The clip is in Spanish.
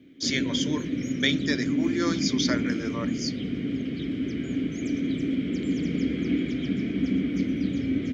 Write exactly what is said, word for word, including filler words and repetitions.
Ciego Sur, veinte de julio y sus alrededores.